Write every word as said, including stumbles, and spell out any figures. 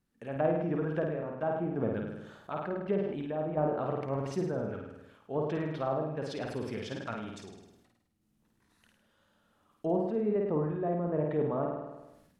രണ്ടായിരത്തി ഇരുപതിൽ തന്നെ റദ്ദാക്കിയിരുന്നുവെന്നും അക്രഡിറ്റേഷൻ ഇല്ലാതെയാണ് അവർ പ്രവർത്തിച്ചിരുന്നതെന്നും ഓസ്ട്രേലിയൻ ട്രാവൽ ഇൻഡസ്ട്രി അസോസിയേഷൻ അറിയിച്ചു. ഓസ്ട്രേലിയയിലെ തൊഴിലില്ലായ്മ നിരക്ക്